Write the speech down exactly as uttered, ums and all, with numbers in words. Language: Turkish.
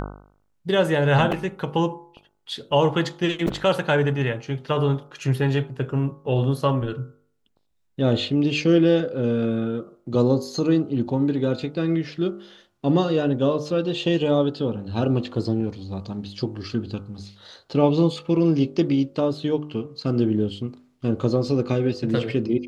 Biraz yani rehavete kapılıp ç- Avrupa'ya çıktığı gibi çıkarsa kaybedebilir yani. Çünkü Trabzon küçümsenecek bir takım olduğunu sanmıyorum. Ya şimdi şöyle e, Galatasaray'ın ilk on biri gerçekten güçlü. Ama yani Galatasaray'da şey rehaveti var. Hani her maçı kazanıyoruz zaten. Biz çok güçlü bir takımız. Trabzonspor'un ligde bir iddiası yoktu. Sen de biliyorsun. Yani kazansa da kaybetse E de hiçbir tabii. şey değil.